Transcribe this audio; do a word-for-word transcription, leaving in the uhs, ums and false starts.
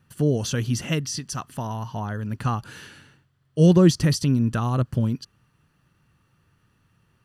four, so his head sits up far higher in the car. All those testing and data points